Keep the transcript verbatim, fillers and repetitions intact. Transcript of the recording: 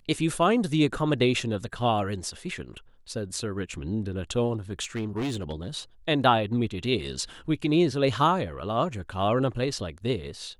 "If you find the accommodation of the car insufficient," said Sir Richmond in a tone of extreme reasonableness, "and I admit it is, we can easily hire a larger car in a place like this."